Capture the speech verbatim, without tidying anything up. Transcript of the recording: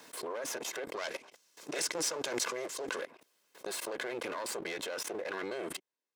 Fluorescent strip lighting. This can sometimes create flickering. This flickering can also be adjusted and removed